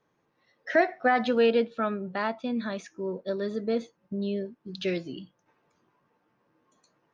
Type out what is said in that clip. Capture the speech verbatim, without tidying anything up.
Kirk graduated from Baton High School, Elizabeth, New Jersey.